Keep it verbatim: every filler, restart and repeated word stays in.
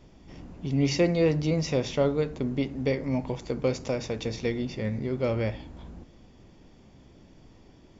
in recent years jeans have struggled to beat back more comfortable styles such as leggings and yoga wear